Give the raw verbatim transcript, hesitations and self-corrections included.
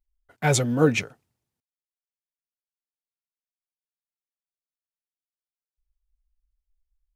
as a merger.